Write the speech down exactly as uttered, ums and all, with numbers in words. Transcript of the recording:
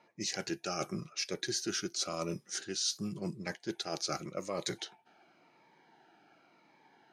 Ich hatte Daten, statistische Zahlen, Fristen und nackte Tatsachen erwartet.